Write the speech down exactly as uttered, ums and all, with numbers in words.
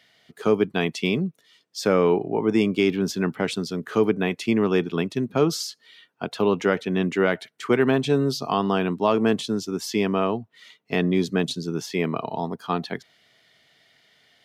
COVID nineteen. So what were the engagements and impressions on COVID nineteen related LinkedIn posts, uh, total direct and indirect Twitter mentions, online and blog mentions of the C M O, and news mentions of the C M O, all in the context.